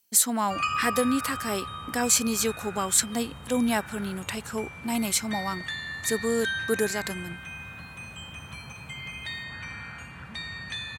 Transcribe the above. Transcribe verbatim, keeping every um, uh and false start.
समाव हादोरनि थाखाय गावसिनि जिउखौ बाउसोमनाय रौनियाफोरनि नुथायखौ नायनाय समाव आं जोबोद बोदोर जादोंमोन।